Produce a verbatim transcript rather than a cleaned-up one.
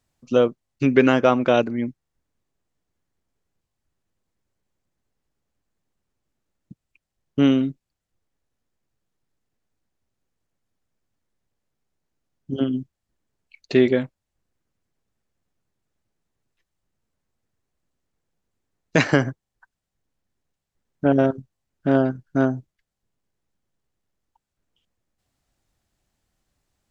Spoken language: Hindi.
मतलब बिना काम का आदमी हूँ। हम्म। हम्म। ठीक है। हाँ। हाँ। हाँ।